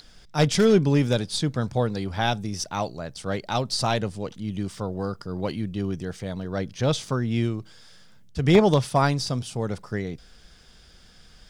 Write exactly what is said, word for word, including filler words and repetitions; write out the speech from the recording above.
I truly believe that it's super important that you have these outlets, right, outside of what you do for work or what you do with your family, right, just for you to be able to find some sort of create.